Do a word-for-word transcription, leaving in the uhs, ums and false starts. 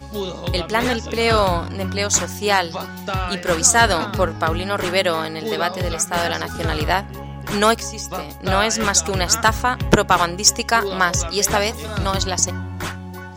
El plan de empleo, de empleo social improvisado por Paulino Rivero en el debate del Estado de la Nacionalidad no existe, no es más que una estafa propagandística más, y esta vez no es la señal.